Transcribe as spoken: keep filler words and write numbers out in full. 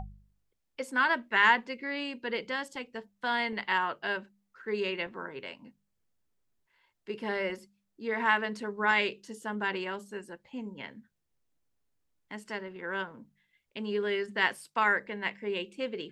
it's not a bad degree, but it does take the fun out of creative writing, because you're having to write to somebody else's opinion instead of your own. And you lose that spark and that creativity